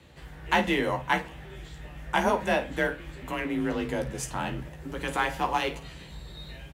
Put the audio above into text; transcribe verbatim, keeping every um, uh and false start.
I do. I I hope that they're going to be really good this time, because I felt like